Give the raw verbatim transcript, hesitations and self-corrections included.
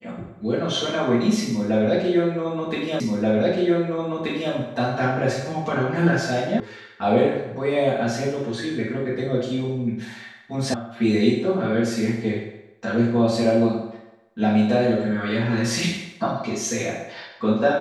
Bueno, suena buenísimo. La verdad que yo no, no tenía, la verdad que yo no, no tenía tanta hambre así como para una lasaña. A ver, voy a hacer lo posible. Creo que tengo aquí un, un sa- fideíto. A ver si es que tal vez puedo hacer algo, la mitad de lo que me vayas a decir, aunque sea. Contame.